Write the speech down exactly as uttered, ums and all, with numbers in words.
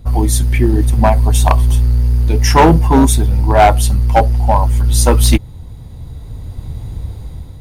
was superior to Microsoft. The troll posted and grabbed some popcorn for the subsequent